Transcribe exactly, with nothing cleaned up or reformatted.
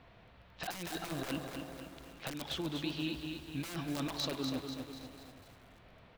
فأما الأول فالمقصود به ما هو مقصد